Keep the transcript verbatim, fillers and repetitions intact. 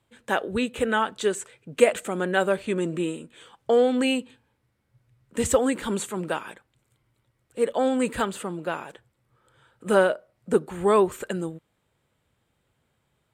that we cannot just get from another human being. Only, this only comes from God. It only comes from God. The, the growth and the